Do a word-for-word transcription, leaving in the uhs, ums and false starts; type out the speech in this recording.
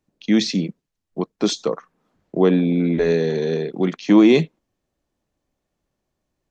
كيو سي والتستر وال والكيو اي